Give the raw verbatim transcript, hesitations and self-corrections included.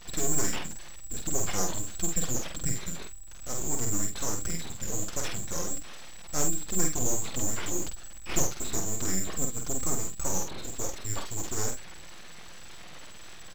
Discrimination is the one thousand to kiss off the pieces, as ordinary timepieces in old-fashioned times, and to make a long story short, shot for several days with the component parts of that useful affair.